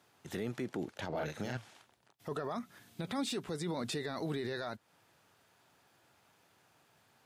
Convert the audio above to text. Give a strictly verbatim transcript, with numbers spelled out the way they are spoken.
သတင်းပေးပို့ထားပါတယ်ခင်ဗျာဟုတ်ကဲ့ပါ၂၀၀၈ဖွဲ့စည်းပုံအခြေခံဥပဒေတွေက